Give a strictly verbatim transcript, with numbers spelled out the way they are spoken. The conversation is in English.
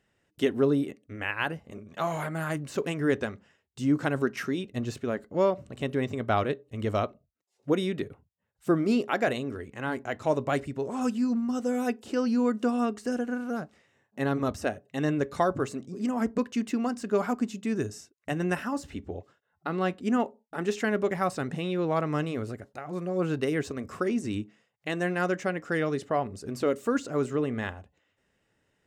get really mad and, oh, I'm, I'm so angry at them, do you kind of retreat and just be like, well, I can't do anything about it and give up? What do you do? For me, I got angry and I, I call the bike people, oh, you mother, I kill your dogs, da da da da. And I'm upset. And then the car person, you know, I booked you two months ago. How could you do this? And then the house people, I'm like, you know, I'm just trying to book a house. I'm paying you a lot of money. It was like a thousand dollars a day or something crazy. And then now they're trying to create all these problems. And so at first I was really mad.